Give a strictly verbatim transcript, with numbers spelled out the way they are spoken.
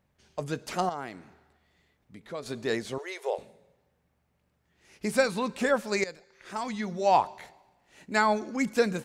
of the time, because the days are evil. He says, look carefully at how you walk. Now, we tend to